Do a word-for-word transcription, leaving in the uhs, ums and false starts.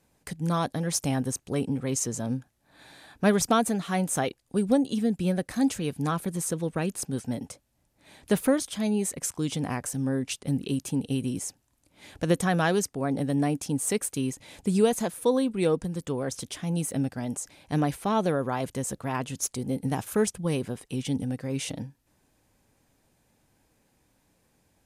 could not understand this blatant racism. My response in hindsight, we wouldn't even be in the country if not for the civil rights movement. The first Chinese exclusion acts emerged in the eighteen eighties. By the time I was born in the nineteen sixties, the U S had fully reopened the doors to Chinese immigrants, and my father arrived as a graduate student in that first wave of Asian immigration.